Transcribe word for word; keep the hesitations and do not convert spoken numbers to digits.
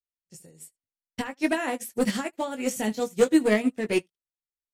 Pack your bags with high-quality essentials you'll be wearing for vacation.